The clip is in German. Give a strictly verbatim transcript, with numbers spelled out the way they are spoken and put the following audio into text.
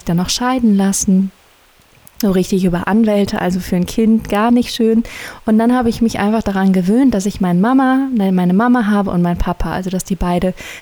dann noch scheiden lassen. So richtig über Anwälte, also für ein Kind gar nicht schön. Und dann habe ich mich einfach daran gewöhnt, dass ich meine Mama, meine Mama habe und meinen Papa, also dass die beide